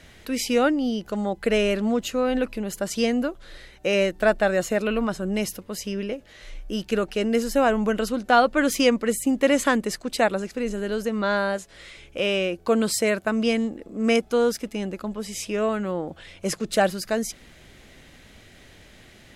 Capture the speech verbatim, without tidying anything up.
intuición y como creer mucho en lo que uno está haciendo, eh, tratar de hacerlo lo más honesto posible, y creo que en eso se va a dar un buen resultado, pero siempre es interesante escuchar las experiencias de los demás, eh, conocer también métodos que tienen de composición o escuchar sus canciones.